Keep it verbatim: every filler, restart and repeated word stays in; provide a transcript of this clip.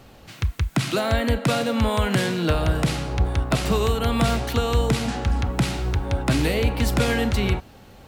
Blinded by the morning light, I put on my clothes, a naked's burning deep.